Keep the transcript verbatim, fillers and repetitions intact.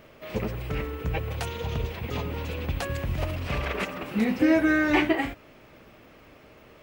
You did it!